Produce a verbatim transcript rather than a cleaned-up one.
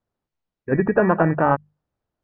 Jadi kita makan kari